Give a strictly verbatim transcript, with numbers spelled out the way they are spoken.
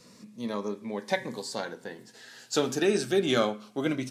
you know, the more technical side of things. So in today's video, we're going to be